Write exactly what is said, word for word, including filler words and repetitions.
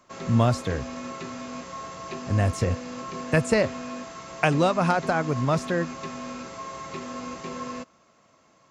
mustard. And that's it. That's it. I love a hot dog with mustard.